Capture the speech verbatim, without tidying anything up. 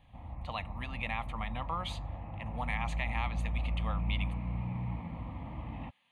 to like really get after my numbers. And one ask I have is that we could do our meetings